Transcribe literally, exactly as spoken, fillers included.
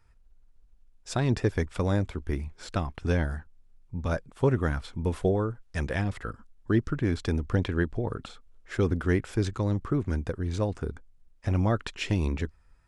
Scientific philanthropy stopped there, but photographs before and after, reproduced in the printed reports, show the great physical improvement that resulted and a marked change